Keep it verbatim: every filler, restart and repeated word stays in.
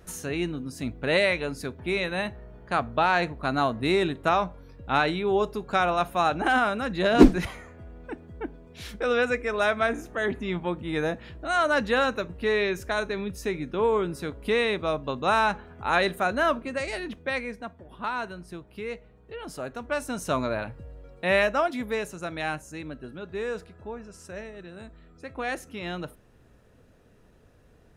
aí no, no Sem Prega, não sei o que, né? Acabar aí com o canal dele e tal. Aí o outro cara lá fala, não, não adianta. Pelo menos aquele lá é mais espertinho um pouquinho, né? Não, não adianta, porque esse cara tem muito seguidor, não sei o que, blá blá blá. Aí ele fala, não, porque daí a gente pega isso na porrada, não sei o que. Vejam só, então presta atenção, galera. É, da onde que veio essas ameaças aí, Matheus? Meu Deus, que coisa séria, né? Você conhece quem anda